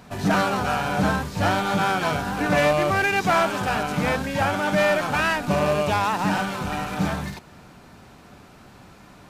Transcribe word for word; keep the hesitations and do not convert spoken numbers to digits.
Sha-la-la-la, sha-la-la-la. You raise the money to buy the time to get me out of my bed and crying for a job.